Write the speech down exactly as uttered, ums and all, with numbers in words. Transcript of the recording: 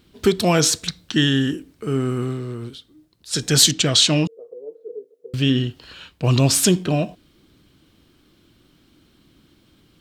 Peut-on expliquer euh, cette situation pendant cinq ans?